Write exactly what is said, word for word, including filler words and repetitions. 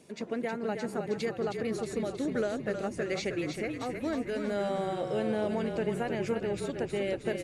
Începând de anul acesta, bugetul a prins o sumă dublă pentru astfel de ședințe, având în, în monitorizare în jur de o sută de persoane.